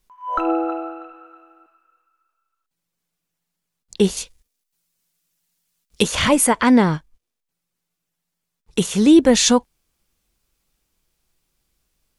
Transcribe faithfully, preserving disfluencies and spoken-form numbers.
Ich. Ich heiße Anna. Ich liebe Schoko.